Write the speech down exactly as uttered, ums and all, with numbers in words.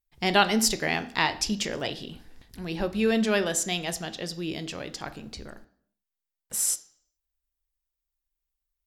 and on Instagram at Teacher Leahy. And we hope you enjoy listening as much as we enjoyed talking to her.